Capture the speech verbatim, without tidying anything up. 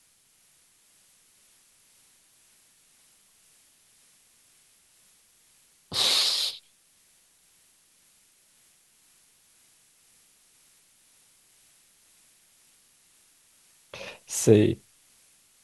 Sei.